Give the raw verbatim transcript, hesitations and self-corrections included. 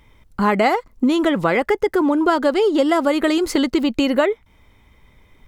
அட, நீங்கள் வழக்கத்துக்கு முன்பாகவே எல்லா வரிகளையும் செலுத்திவிட்டீர்கள்!